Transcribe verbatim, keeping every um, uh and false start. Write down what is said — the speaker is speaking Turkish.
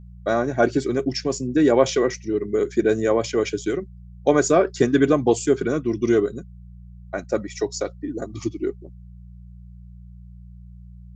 Ben hani herkes öne uçmasın diye yavaş yavaş duruyorum. Böyle freni yavaş yavaş açıyorum. O mesela kendi birden basıyor frene, durduruyor beni. Yani tabii çok sert değil, yani durduruyor falan.